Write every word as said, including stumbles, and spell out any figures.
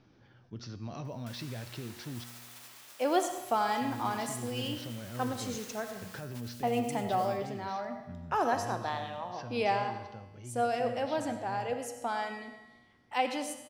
which is my other aunt. She got killed too. It was fun, honestly. How much did you charge him? I think ten dollars an hour. Mm-hmm. Oh, that's not bad at all. Yeah. So it, it wasn't bad. It was fun. I just